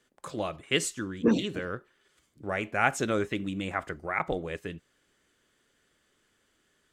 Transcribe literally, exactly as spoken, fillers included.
club history either, right? That's another thing we may have to grapple with. And